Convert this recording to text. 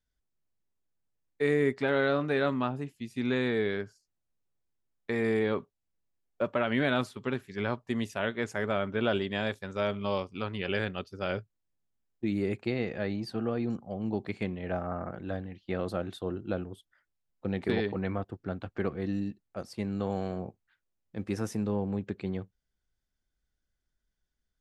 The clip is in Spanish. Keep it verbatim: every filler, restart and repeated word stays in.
Eh, claro, era donde eran más difíciles. eh, para mí me eran súper difíciles optimizar exactamente la línea de defensa en los, los niveles de noche, ¿sabes? Y es que ahí solo hay un hongo que genera la energía, o sea, el sol, la luz, con el que vos Sí. pones más tus plantas, pero él haciendo, empieza siendo muy pequeño.